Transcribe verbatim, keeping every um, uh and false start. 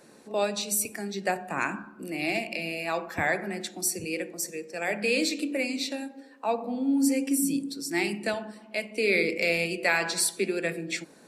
pode se candidatar, né, é, ao cargo, né, de conselheira, conselheiro tutelar, desde que preencha alguns requisitos, né? Então, é ter é, idade superior a vinte e um